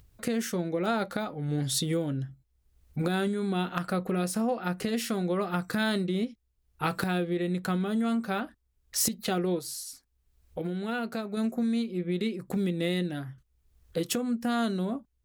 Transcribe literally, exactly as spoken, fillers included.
akeshongoro aka omunsi yoona. Bwanyuma akakurasaho akeshongoro akandi akabaire nikamanywa nka Sichalos omu mwaka gw'enkumi ibiri ikumi n'ena. Ekyomutaano